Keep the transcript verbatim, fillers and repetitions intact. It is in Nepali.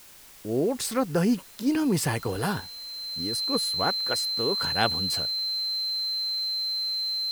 ओट्स र दही किन मिसाएको होला? यसको स्वाद कस्तो खराब हुन्छ।